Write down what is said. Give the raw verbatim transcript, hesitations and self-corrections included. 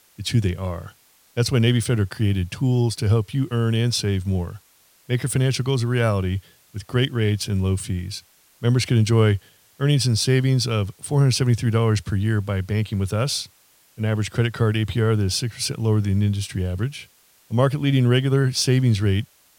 It's who they are. That's why Navy Federal created tools to help you earn and save more. Make your financial goals a reality with great rates and low fees. Members can enjoy earnings and savings of four hundred seventy-three dollars per year by banking with us, an average credit card A P R that is six percent lower than the industry average, a market-leading regular savings rate